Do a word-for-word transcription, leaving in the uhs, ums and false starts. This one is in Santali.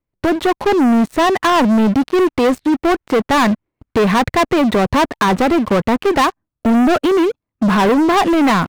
ᱛᱚ ᱡᱚᱠᱷᱚᱱ ᱱᱤᱥᱟᱱ ᱟᱨ ᱢᱮᱰᱤᱠᱮᱞ ᱴᱮᱥᱴ ᱨᱤᱯᱳᱨᱴ ᱪᱮᱛᱟᱱ ᱴᱮᱦᱟᱴ ᱠᱟᱛᱮ ᱡᱚᱛᱷᱟᱛ ᱟᱡᱟᱨᱮ ᱜᱚᱴᱟ ᱠᱮᱫᱟ ᱩᱱᱫᱚ ᱤᱧᱤᱧ ᱵᱷᱟᱹᱲᱩᱢᱵᱷᱟᱜ ᱞᱮᱱᱟ ᱾